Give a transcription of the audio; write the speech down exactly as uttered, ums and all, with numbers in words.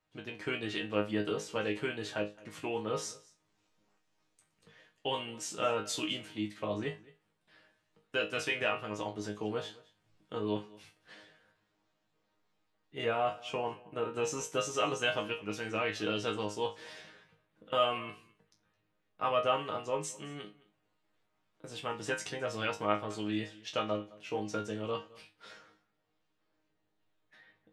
mit dem König involviert ist, weil der König halt geflohen ist und äh, zu ihm flieht quasi. D deswegen der Anfang ist auch ein bisschen komisch. Also, ja, schon. Das ist, das ist alles sehr verwirrend, deswegen sage ich dir das jetzt auch so. Ähm, aber dann ansonsten, also ich meine, bis jetzt klingt das doch erstmal einfach so wie Standard-Shonen-Setting, oder?